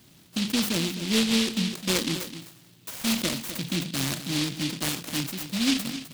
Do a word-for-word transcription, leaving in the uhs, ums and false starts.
That is a really important topic to think about when you think about Francis Bacon.